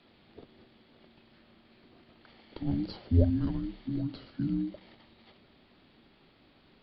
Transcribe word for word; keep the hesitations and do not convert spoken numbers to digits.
Трансформеры мультфильм.